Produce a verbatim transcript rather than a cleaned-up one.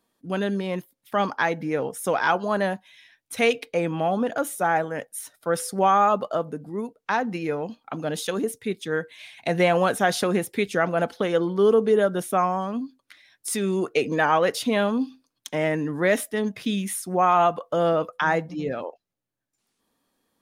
one of the men from Ideal. So I want to take a moment of silence for Swab of the group Ideal. I'm going to show his picture. And then once I show his picture, I'm going to play a little bit of the song to acknowledge him. And rest in peace, Swab of Ideal.